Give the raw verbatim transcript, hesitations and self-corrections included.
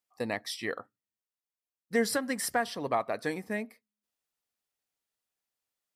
the next year. There's something special about that, don't you think?